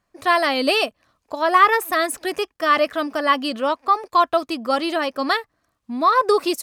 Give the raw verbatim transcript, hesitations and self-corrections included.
मन्त्रालयले कला र सांस्कृतिक कार्यक्रमका लागि रकम कटौती गरिरहेकोमा म दुखी छु।